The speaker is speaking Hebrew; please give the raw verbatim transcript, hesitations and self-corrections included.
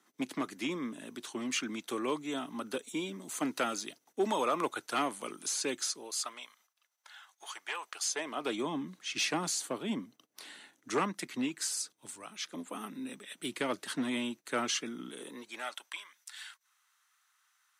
מתמקדים בתחומים של מיתולוגיה, מדעים ופנטזיה. הוא מעולם לא כתב על סקס או סמים. הוא חיבר ופרסם עד היום שישה ספרים. Drum Techniques of Rush, כמובן, בעיקר על טכניקה של נגינה על תופים.